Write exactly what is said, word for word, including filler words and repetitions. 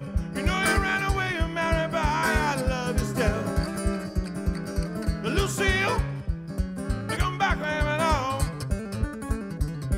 You know you ran away, you married by I love you still. Lucille, you come back, baby.